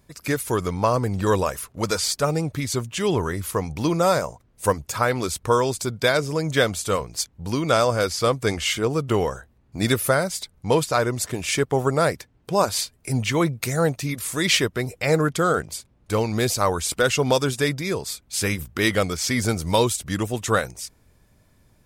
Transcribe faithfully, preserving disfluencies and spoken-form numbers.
Gift for the mom in your life with a stunning piece of jewelry from Blue Nile. From timeless pearls to dazzling gemstones, Blue Nile has something she'll adore. Need it fast? Most items can ship overnight. Plus, enjoy guaranteed free shipping and returns. Don't miss our special Mother's Day deals. Save big on the season's most beautiful trends.